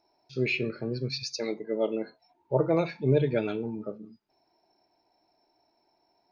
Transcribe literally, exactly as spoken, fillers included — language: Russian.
существующие механизмы системы договорных органов и на региональном уровне.